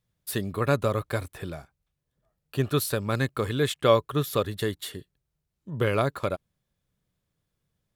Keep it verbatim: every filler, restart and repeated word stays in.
ସିଙ୍ଗଡ଼ା ଦରକାର ଥିଲା, କିନ୍ତୁ ସେମାନେ କହିଲେ ଷ୍ଟକ୍‌ରୁ ସରିଯାଇଛି । ବେଳା ଖରାପ ।